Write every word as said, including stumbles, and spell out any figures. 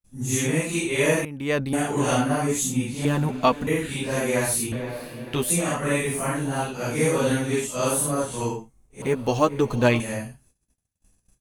ਜਿਵੇਂ ਕਿ air India ਦੀਆਂ ਉਡਾਨਾਂ ਵਿੱਚ ਨੀਤੀਆਂ ਨੂੰ ਅਪਡੇਟ ਕੀਤਾ ਗਿਆ ਸੀ, ਤੁਸੀਂ ਆਪਣੇ ਰਿਫੰਡ ਨਾਲ ਅੱਗੇ ਵਧਣ ਵਿੱਚ ਅਸਮਰਥ ਹੋ। ਇਹ ਬਹੁਤ ਦੁਖਦਾਈ ਹੈ।